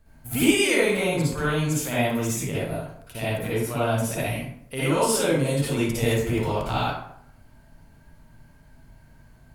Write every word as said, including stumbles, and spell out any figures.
Video games brings families together, Kev, is what I'm saying. It also mentally tears people apart.